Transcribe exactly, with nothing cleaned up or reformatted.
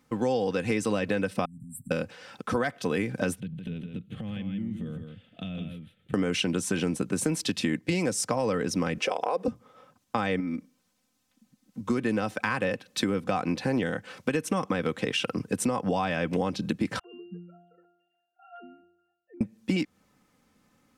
the role that Hazel identified uh, correctly as the, the, the prime mover of promotion decisions at this institute. Being a scholar is my job. I'm good enough at it to have gotten tenure, but it's not my vocation. It's not why I wanted to become. Be